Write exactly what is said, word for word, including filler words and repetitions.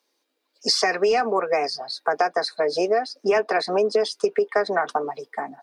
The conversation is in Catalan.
I servia hamburgueses, patates fregides i altres menges típiques nord-americanes.